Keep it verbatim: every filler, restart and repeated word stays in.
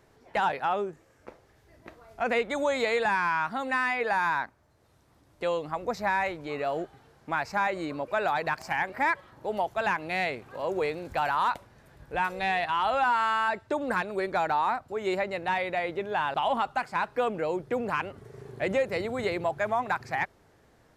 Trời ơi. Nói thiệt với quý vị là hôm nay là Trường không có sai vì rượu, mà sai vì một cái loại đặc sản khác của một cái làng nghề ở huyện Cờ Đỏ. Làng nghề ở uh, Trung Thạnh, huyện Cờ Đỏ. Quý vị hãy nhìn đây, đây chính là tổ hợp tác xã cơm rượu Trung Thạnh, để giới thiệu với quý vị một cái món đặc sản.